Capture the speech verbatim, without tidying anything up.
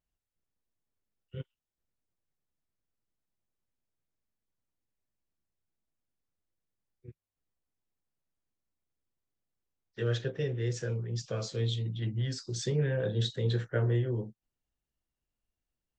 Eu acho que a tendência em situações de, de risco, sim, né? A gente tende a ficar meio